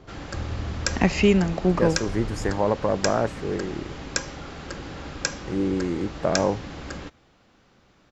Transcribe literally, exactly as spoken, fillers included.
Afina, Google. Esse vídeo você rola pra baixo e, e, e tal.